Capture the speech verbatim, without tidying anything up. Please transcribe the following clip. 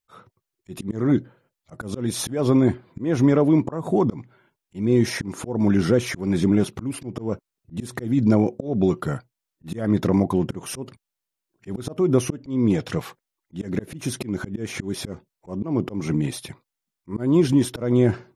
Эти миры оказались связаны межмировым проходом, имеющим форму лежащего на Земле сплюснутого дисковидного облака диаметром около трехсот и высотой до сотни метров, географически находящегося в одном и том же месте. На нижней стороне